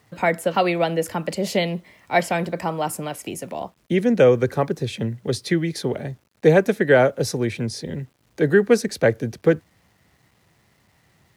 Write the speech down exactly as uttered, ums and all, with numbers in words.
parts of how we run this competition are starting to become less and less feasible. Even though the competition was two weeks away, they had to figure out a solution soon. The group was expected to put